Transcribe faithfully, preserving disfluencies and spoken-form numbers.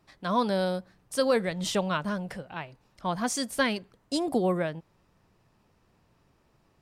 然后呢，这位仁兄啊，他很可爱，哦，他是在英国人